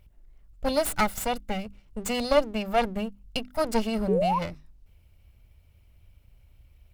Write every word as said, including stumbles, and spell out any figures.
Police ਅਫਸਰ ਤੇ jailer ਦੀ ਵਰਦੀ ਇੱਕੋ ਜਿਹੀ ਹੁੰਦੀ ਹੈ।